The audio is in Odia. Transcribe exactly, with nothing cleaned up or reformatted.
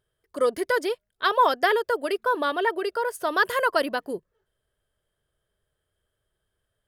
କ୍ରୋଧିତ ଯେ ଆମ ଅଦାଲତଗୁଡ଼ିକ ମାମଲାଗୁଡ଼ିକର ସମାଧାନ କରିବାକୁ